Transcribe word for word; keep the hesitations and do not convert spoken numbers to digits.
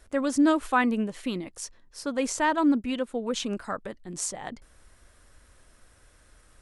There was no finding the phoenix, so they sat on the beautiful wishing carpet and said,